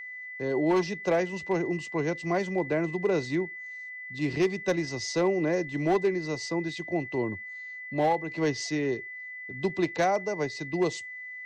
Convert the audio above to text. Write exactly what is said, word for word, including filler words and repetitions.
é, hoje traz uns, um dos projetos mais modernos do Brasil de revitalização, né, de modernização desse contorno. Uma obra que vai ser duplicada, vai ser duas